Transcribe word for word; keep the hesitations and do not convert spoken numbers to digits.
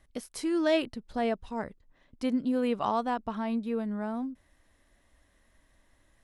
It's too late to play a part. Didn't you leave all that behind you in Rome?